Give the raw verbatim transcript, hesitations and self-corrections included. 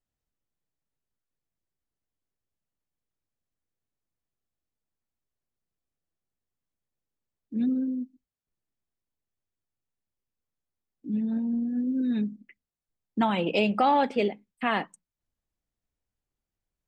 อืมอืมหน่อยเองก็ทีละค่ะ